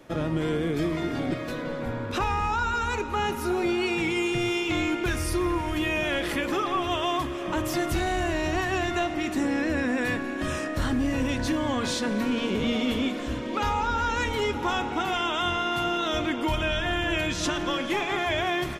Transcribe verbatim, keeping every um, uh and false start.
پروازی به سوی خدا عطرت دمیده همه جا شنید بای پرپر گل شقایق